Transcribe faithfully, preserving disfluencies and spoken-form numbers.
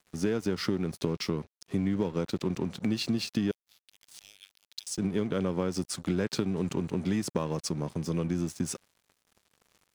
sehr, sehr schön ins Deutsche hinüberrettet und, und nicht, nicht die in irgendeiner Weise zu glätten und, und, und lesbarer zu machen, sondern dieses, dieses